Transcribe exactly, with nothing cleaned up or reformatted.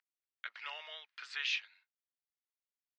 Abnormal position.